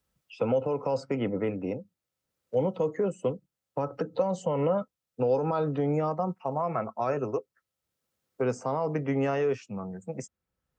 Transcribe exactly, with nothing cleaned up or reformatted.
İşte motor kaskı gibi bildiğin. Onu takıyorsun. Taktıktan sonra normal dünyadan tamamen ayrılıp böyle sanal bir dünyaya ışınlanıyorsun.